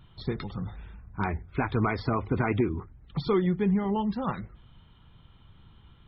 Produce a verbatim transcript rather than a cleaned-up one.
Stapleton. I flatter myself that I do. So you've been here a long time?